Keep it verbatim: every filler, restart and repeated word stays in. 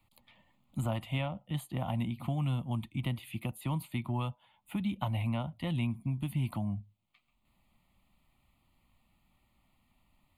Seither ist er eine Ikone und Identifikationsfigur für die Anhänger der linken Bewegung.